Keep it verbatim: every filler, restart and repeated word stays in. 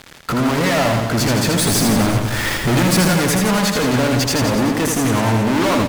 근무해야 그 시간을 채울 수 있습니다. 요즘 세상에 새벽 한 시간 일하는 직장이 어디 있겠으며, 물론